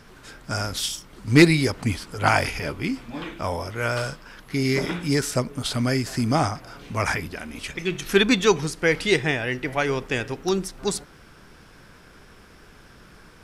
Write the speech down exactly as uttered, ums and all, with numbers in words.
आ, मेरी अपनी राय है अभी, और आ, कि ये सम, समय सीमा बढ़ाई जानी चाहिए। लेकिन फिर भी जो घुसपैठिए हैं आइडेंटिफाई होते हैं तो उन उस